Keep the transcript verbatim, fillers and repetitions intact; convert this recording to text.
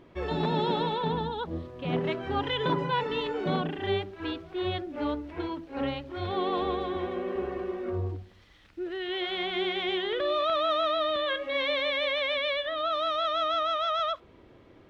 Que recorre los caminos repitiendo tu pregón. Velonero.